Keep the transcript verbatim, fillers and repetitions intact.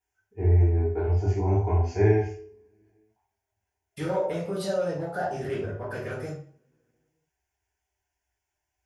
eh, pero no sé si vos los conocés. Yo he escuchado de Boca y River, porque creo que